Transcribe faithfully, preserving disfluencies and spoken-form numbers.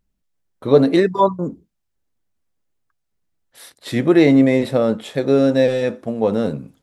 그거는 일본 지브리 애니메이션 최근에 본 거는